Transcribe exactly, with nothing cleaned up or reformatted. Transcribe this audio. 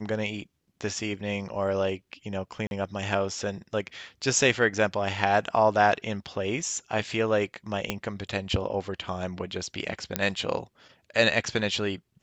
I'm gonna eat this evening, or like, you know, cleaning up my house, and like, just say for example, I had all that in place, I feel like my income potential over time would just be exponential and exponentially